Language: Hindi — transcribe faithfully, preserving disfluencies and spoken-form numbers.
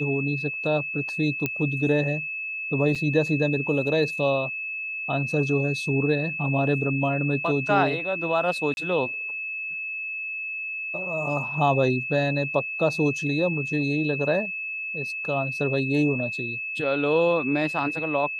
हो नहीं सकता, पृथ्वी तो खुद ग्रह है। तो भाई सीधा सीधा मेरे को लग रहा है इसका आंसर जो है सूर्य है। हमारे ब्रह्मांड में तो जो पक्का एक बार दोबारा सोच लो। आ, हाँ भाई मैंने पक्का सोच लिया, मुझे यही लग रहा है इसका आंसर भाई यही होना चाहिए। चलो मैं इस आंसर का लॉक